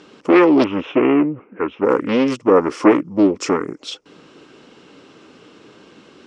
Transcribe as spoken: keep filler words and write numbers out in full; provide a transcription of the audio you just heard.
Fuel was the same as that used by the freight bull trains.